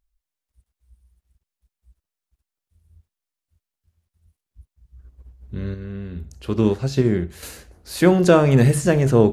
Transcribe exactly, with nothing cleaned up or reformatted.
음, 저도 사실 수영장이나 헬스장에서